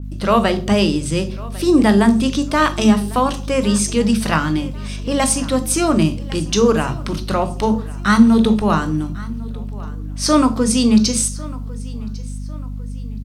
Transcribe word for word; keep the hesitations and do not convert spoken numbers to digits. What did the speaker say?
Trova il paese fin dall'antichità è a forte rischio di frane e la situazione peggiora purtroppo anno dopo anno. Sono così necessari